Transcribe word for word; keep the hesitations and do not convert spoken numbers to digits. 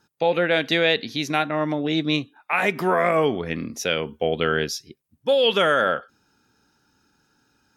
Boulder, don't do it. He's not normal. Leave me. I grow. And so Boulder is Boulder.